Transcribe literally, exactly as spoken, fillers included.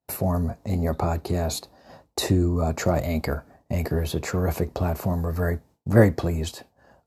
platform in your podcast to uh, try Anchor. Anchor is a terrific platform. We're very, very pleased